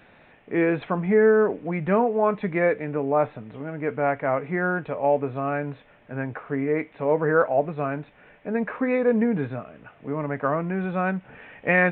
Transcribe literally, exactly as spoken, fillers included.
is from here, we don't want to get into lessons. We're going to get back out here to all designs and then create, so over here, all designs, and then create a new design. We want to make our own new design. And